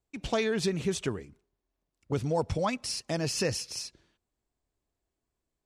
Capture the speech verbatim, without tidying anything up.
players in history with more points and assists